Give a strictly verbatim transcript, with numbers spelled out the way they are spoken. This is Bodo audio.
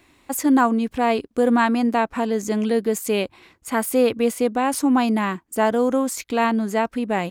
सोनावनिफ्राय बोरमा मेन्दा फालोजों लोगोसे सासे बेसेबा समायना जारौरौ सिख्ला नुजाफैबाय।